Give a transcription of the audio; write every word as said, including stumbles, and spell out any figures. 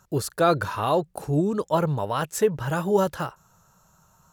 उसका घाव खून और मवाद से भरा हुआ था।